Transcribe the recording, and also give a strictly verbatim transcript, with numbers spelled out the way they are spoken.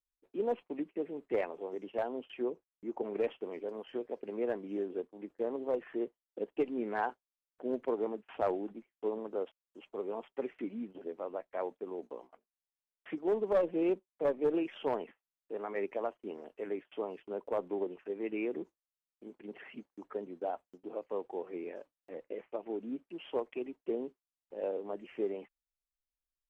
E nas políticas internas, onde ele já anunciou, e o Congresso também já anunciou, que a primeira medida dos republicanos vai ser é, terminar com o programa de saúde, que foi um das, dos programas preferidos levados a cabo pelo Obama. Segundo, vai haver, vai haver eleições na América Latina, eleições no Equador em fevereiro. Em princípio, o candidato do Rafael Correa é, é favorito, só que ele tem é, uma diferença